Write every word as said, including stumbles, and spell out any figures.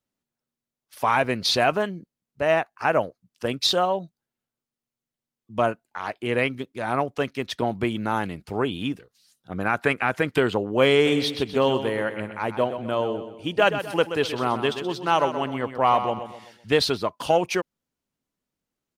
five and seven bat? I don't think so. But I it ain't. I don't think it's going to be nine and three either. I mean, I think I think there's a ways to go there, and I don't know. He doesn't flip this around. This was not a one-year problem. This is a culture.